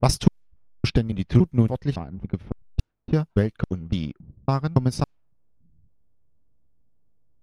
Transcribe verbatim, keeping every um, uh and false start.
Was zuständig die Tut nun sportlich Weltcup und wie waren Kommissar